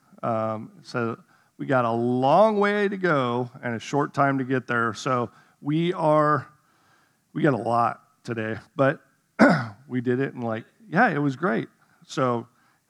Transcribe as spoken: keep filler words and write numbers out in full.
Um, so we got a long way to go and a short time to get there. So we are, we got a lot today, but we did it and like, yeah, it was great. So